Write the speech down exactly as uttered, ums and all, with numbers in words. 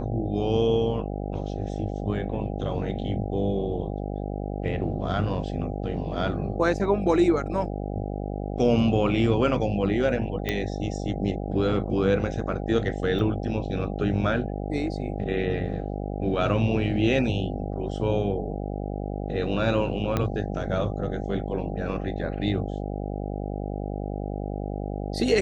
jugó, no sé si fue contra un equipo peruano, si no estoy mal. Puede ser con Bolívar, ¿no? Con Bolívar, bueno, con Bolívar, en, eh, sí, sí, mi- pude, pude verme ese partido, que fue el último, si no estoy mal. Sí, sí. Eh, jugaron muy bien, e incluso eh, uno de los, uno de los destacados creo que fue el colombiano Richard Ríos. Sí,